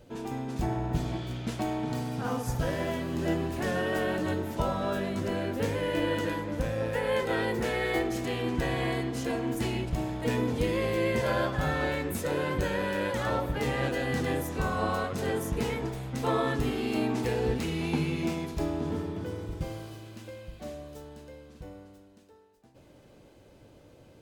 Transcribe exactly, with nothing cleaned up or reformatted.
Aus Fremden können Freunde werden, wenn ein Mensch den Menschen sieht, denn jeder Einzelne auf Erden ist Gottes Kind, von ihm geliebt.